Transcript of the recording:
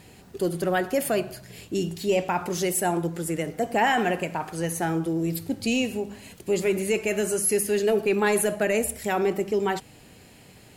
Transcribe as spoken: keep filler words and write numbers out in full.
todo o trabalho que é feito e que é para a projeção do Presidente da Câmara, que é para a projeção do Executivo, depois vem dizer que é das associações, não, quem mais aparece, que realmente aquilo mais...